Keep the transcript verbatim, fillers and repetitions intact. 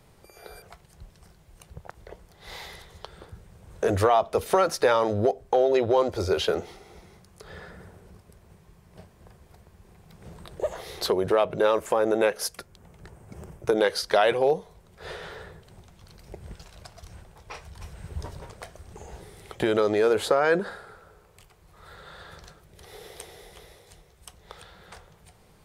and drop the fronts down only one position. So we drop it down, find the next, the next guide hole. Do it on the other side.